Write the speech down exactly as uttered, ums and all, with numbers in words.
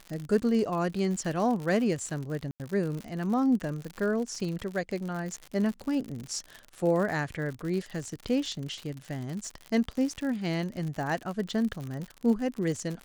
A goodly audience had already assembled in the room, and among them the girl seemed to recognize an acquaintance, for after a brief hesitation she advanced and placed her hand in that of a gentleman who had risen